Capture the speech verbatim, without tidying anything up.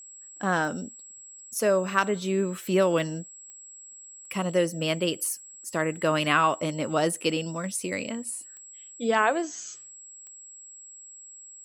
Um, so how did you feel when kind of those mandates started going out and it was getting more serious? Yeah, I was,